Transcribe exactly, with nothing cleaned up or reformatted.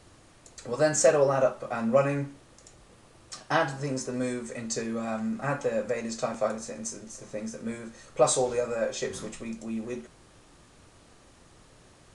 We'll then set all that up and running. Add the things that move into, um, add the Vader's TIE Fighters into the things that move, plus all the other ships which we, we would